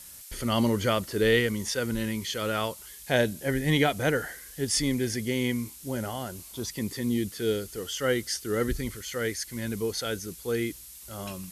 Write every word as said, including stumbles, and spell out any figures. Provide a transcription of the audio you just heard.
Phenomenal job today. I mean, seven innings, shutout, had everything. He got better. It seemed as the game went on, just continued to throw strikes, threw everything for strikes, commanded both sides of the plate. Um,